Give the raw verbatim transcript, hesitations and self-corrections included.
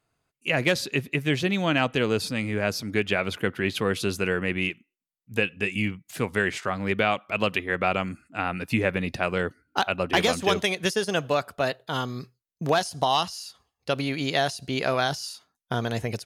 Yeah, I guess if, if there's anyone out there listening who has some good JavaScript resources that are maybe that that you feel very strongly about, I'd love to hear about them. Um, if you have any, Tyler, I'd love to hear I guess about them one too. Thing, this isn't a book, but um, Wes Bos, W E S B O S, um, and I think it's